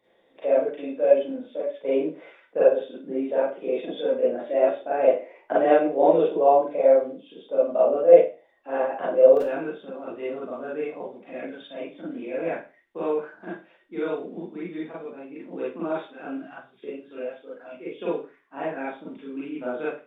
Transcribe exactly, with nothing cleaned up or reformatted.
September two thousand sixteen that these applications have been assessed by. And then one was long-term sustainability, uh, and the other then is the availability of alternative sites in the area. Well, you know, we do have a big waiting list, and as the same as the rest of the county. So I've asked them to revisit